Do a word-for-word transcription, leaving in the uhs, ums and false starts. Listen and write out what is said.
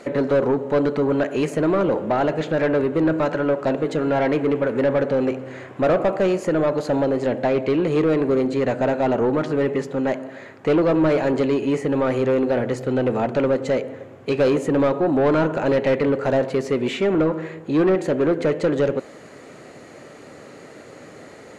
టైటిల్తో రూపొందుతూ ఉన్న ఈ సినిమాలో బాలకృష్ణ రెండు విభిన్న పాత్రలో కనిపించనున్నారని వినబ వినబడుతోంది. మరోపక్క ఈ సినిమాకు సంబంధించిన టైటిల్, హీరోయిన్ గురించి రకరకాల రూమర్స్ వినిపిస్తున్నాయి. తెలుగు అమ్మాయి అంజలి ఈ సినిమా హీరోయిన్గా నటిస్తుందని వార్తలు వచ్చాయి. ఇక ఈ సినిమాకు మోనార్క్ అనే టైటిల్ను ఖరారు చేసే విషయంలో యూనిట్ సభ్యులు చర్చలు జరుపుతారు.